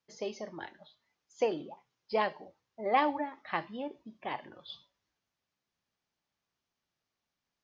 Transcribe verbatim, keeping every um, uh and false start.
seis hermanos: Celia, Yago, Laura, Javier y Carlos.